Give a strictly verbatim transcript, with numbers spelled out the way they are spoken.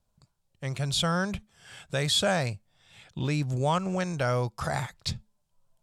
and concerned, they say, leave one window cracked